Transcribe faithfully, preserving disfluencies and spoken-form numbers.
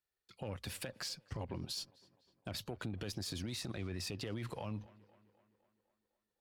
or to fix problems. I've spoken to businesses recently where they said, yeah, we've got on